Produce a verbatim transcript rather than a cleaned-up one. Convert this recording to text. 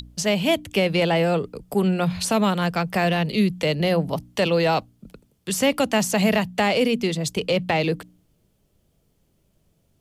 Se hetken vielä jo, kun samaan aikaan käydään Y T-neuvotteluja. Seko tässä herättää erityisesti epäily?